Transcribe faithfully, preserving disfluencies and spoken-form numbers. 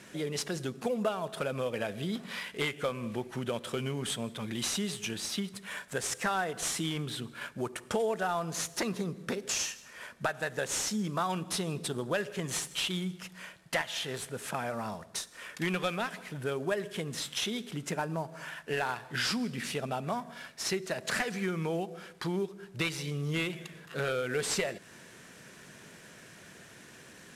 Il y a une espèce de combat entre la mort et la vie, et comme beaucoup d'entre nous sont anglicistes, je cite, « The sky, it seems, would pour down stinking pitch, but that the sea mounting to the Welkin's cheek dashes the fire out. » Une remarque, the Welkin's cheek, littéralement la joue du firmament, c'est un très vieux mot pour désigner euh, le ciel.